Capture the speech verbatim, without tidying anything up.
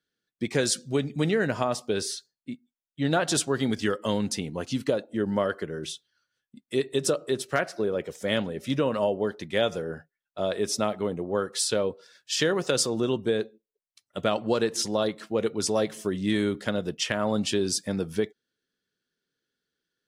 Because when, when you're in hospice, you're not just working with your own team. Like you've got your marketers. It, it's a, it's practically like a family. If you don't all work together, uh, it's not going to work. So share with us a little bit about what it's like, what it was like for you, kind of the challenges and the victories.